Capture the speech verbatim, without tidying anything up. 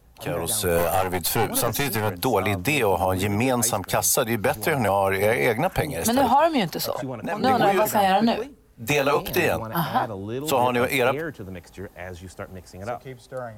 Hos Arvids fru. Samtidigt är det en dålig idé att ha en gemensam kassa. Det är bättre om ni har era egna pengar istället. Men nu har de ju inte så. Nej, nu undrar vad ska jag göra nu? Dela upp det igen. Aha. Så har ni era...